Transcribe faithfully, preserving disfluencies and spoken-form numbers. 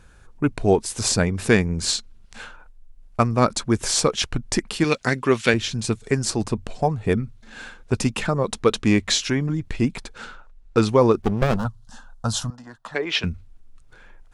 reports the same things, and that with such particular aggravations of insult upon him, that he cannot but be extremely piqued, as well at the manner as from the occasion.